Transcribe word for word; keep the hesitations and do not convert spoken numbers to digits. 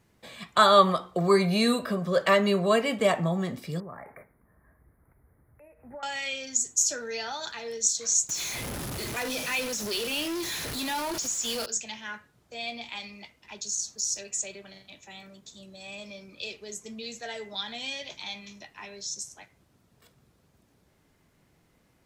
Um, were you complete? I mean, what did that moment feel like? It was surreal. I was just, I, I was waiting, you know, to see what was going to happen. And I just was so excited when it finally came in, and it was the news that I wanted. And I was just like,